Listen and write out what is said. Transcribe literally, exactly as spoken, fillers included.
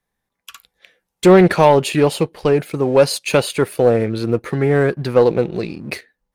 During college he also played for the West Chester Flames in the Premier Development League.